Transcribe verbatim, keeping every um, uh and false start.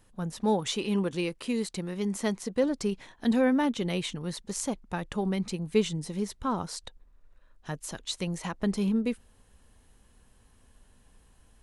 Once more she inwardly accused him of insensibility, and her imagination was beset by tormenting visions of his past. Had such things happened to him before?